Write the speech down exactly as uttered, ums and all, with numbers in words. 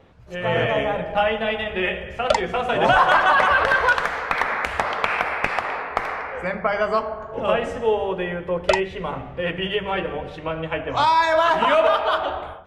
えー、体内年齢さんじゅうさんさいです。先輩だぞ。体脂肪でいうと軽肥満、えー、ビーエムアイ でも肥満に入ってます。あーやばい